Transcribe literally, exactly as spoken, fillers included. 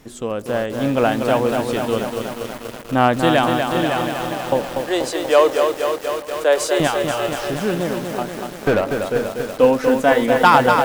所在英格兰教会所写作的。那这两这两韧性标志在信仰上实质内容上，对的，对的，都是在一个大的